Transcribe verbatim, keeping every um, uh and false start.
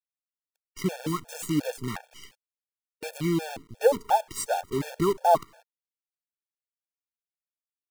to want to see this match. If you built up stuff, and built up